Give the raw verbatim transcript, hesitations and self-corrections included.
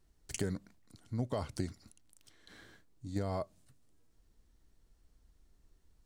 nukahti ja